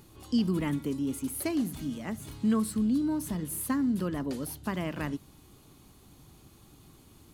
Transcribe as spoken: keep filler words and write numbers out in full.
Y durante dieciséis días nos unimos alzando la voz para erradicar